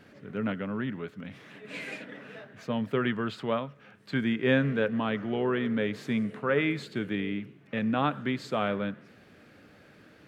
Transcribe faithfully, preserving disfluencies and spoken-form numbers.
They're not going to read with me. Psalm thirty, verse twelve. To the end that my glory may sing praise to thee and not be silent.